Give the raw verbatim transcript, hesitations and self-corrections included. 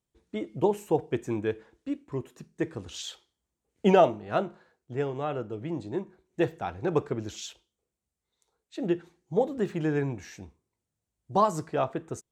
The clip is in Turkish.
bir dost sohbetinde, bir prototipte kalır. İnanmayan Leonardo da Vinci'nin defterlerine bakabilir. Şimdi moda defilelerini düşün. Bazı kıyafet tasarımları